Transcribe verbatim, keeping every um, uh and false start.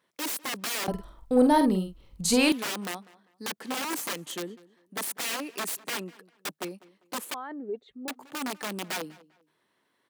ਇਸ ਤੋਂ ਬਾਅਦ ਉਨ੍ਹਾਂ ਨੇ ਜੇਲ੍ਹ drama Lucknow central, the sky is pink ਅਤੇ ਤੂਫ਼ਾਨ ਵਿੱਚ ਮੁੱਖ ਭੂਮਿਕਾ ਨਿਭਾਈ।